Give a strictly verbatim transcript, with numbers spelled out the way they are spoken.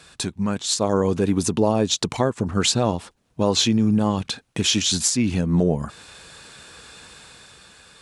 took much sorrow that he was obliged to part from herself, while she knew not if she should see him more.